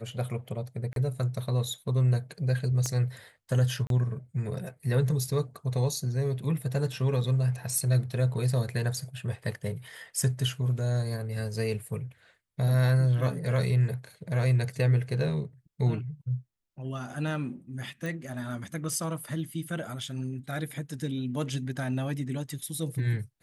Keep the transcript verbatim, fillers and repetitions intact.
مش داخل بطولات كده كده، فانت خلاص خد انك داخل مثلا ثلاث شهور م... لو انت مستواك متوسط زي ما تقول، فثلاث شهور اظن هتحسنك بطريقه كويسه، وهتلاقي نفسك مش محتاج تاني. ست شهور ده يعني زي الفل. فانا رأي... يعني رايي انك رايي انك تعمل كده. وقول. هو انا محتاج يعني انا محتاج بس اعرف هل في فرق، علشان انت عارف حته البادجت بتاع النوادي دلوقتي خصوصا في الكوره.